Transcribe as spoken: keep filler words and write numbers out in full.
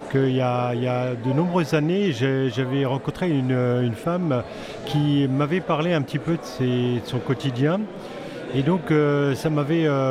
Il y a, il y a de nombreuses années, j'avais rencontré une, une femme qui m'avait parlé un petit peu de, ses, de son quotidien. Et donc, euh, ça m'avait... Euh,